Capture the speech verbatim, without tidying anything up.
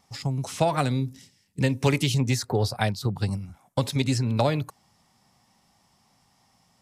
vor allem in den politischen Diskurs einzubringen. Und mit diesem neuen